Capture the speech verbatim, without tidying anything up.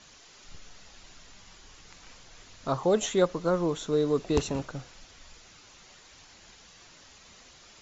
А хочешь я покажу своего песенка?